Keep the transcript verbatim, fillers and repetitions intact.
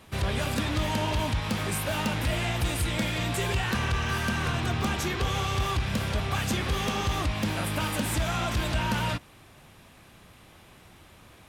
А я взгляну за третьего сентября. Но почему, но почему остаться все же нам?